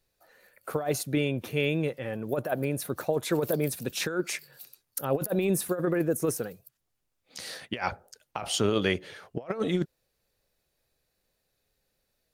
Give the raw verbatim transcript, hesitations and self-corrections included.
Christ being king and what that means for culture, what that means for the church, uh, what that means for everybody that's listening. Yeah, absolutely. Why don't you